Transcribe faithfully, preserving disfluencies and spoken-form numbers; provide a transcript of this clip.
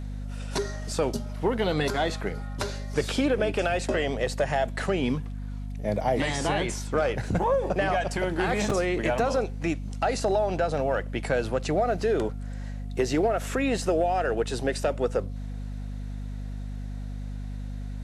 So we're going to make ice cream. The key to making ice cream is to have cream and ice. And ice, right? Now, you got two ingredients. Actually, it doesn't. The ice alone doesn't work, because what you want to do is you want to freeze the water, which is mixed up with a